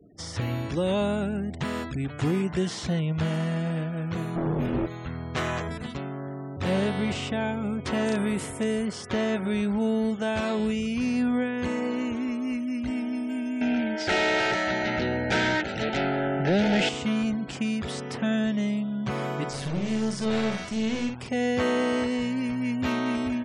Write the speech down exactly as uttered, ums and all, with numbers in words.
Same blood, we breathe the same air. Every shout, every fist, every wool that we raise. The machine keeps turning its wheels of decay.